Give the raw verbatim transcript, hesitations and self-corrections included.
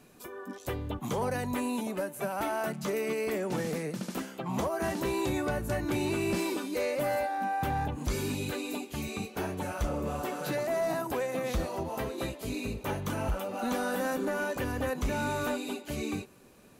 Mpora nibaza jewe, mpora nibaza niye ndiki ataba jewe shoboye ki ataba na na na na na